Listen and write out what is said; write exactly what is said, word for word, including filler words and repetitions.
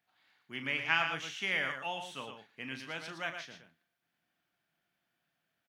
we may have a share also in his resurrection.